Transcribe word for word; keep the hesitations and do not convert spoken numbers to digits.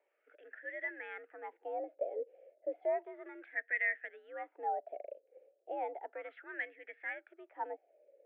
included a man from Afghanistan who served as an interpreter for the U S military, and a British woman who decided to become a